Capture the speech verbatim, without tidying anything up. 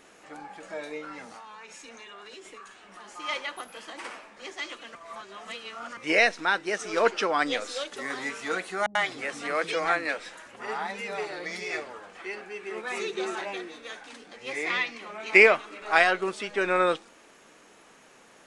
Con mucho cariño. Ay, sí me lo dice. Así allá, ¿cuántos años? Diez años que no, no me llevo. Diez, más, dieciocho años. Dieciocho años. Dieciocho años. Ay, Dios mío. Él vive aquí. Sí, yo sé que vive aquí diez años. Tío, ¿hay algún sitio en donde nos